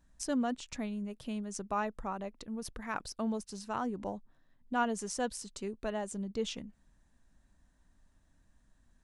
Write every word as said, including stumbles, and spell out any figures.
So much training that came as a byproduct and was perhaps almost as valuable, not as a substitute but as an addition.